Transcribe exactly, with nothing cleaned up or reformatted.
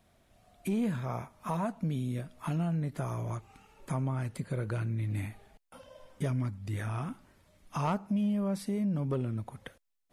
ඒ හා ආත්මීය අනන්‍යතාවක් තමා ඇති කරගන්නේ නැහැ. යමක් දිහා ආත්මීය වශයෙන් නොබලනකොට